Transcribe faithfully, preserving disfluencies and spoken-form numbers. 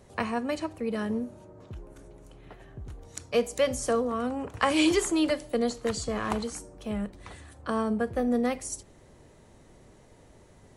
I have my top three done. It's been so long. I just need to finish this shit. I just can't. Um, but then the next